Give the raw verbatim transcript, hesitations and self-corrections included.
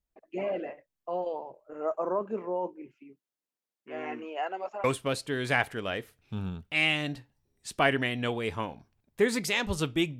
رجاله اه الراجل راجل فيهم يعني انا مثلا Ghostbusters Afterlife mm-hmm. and Spider-Man No Way Home. There's examples of big